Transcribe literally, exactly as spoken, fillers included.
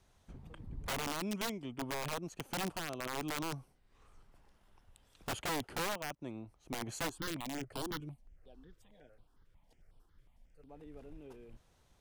Er der en anden vinkel, du vil have, den skal finde fra, eller et eller andet? Måske i køreretningen, så man kan se svinget i køreretningen. Jamen det tænker jeg. Så det bare lige, hvordan, øh,